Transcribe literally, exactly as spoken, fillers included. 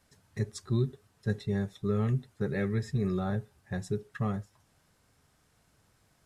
It's good that you have learned that everything in life has its price.